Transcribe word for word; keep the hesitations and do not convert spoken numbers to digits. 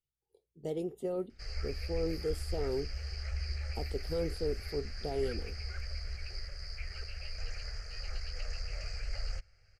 Bedingfield performed this song at the concert for Diana.